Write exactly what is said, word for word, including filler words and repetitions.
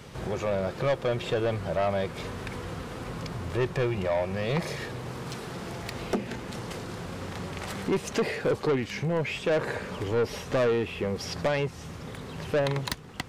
Ułożone na knopem, siedem ramek wypełnionych. I w tych okolicznościach rozstaje się z Państwem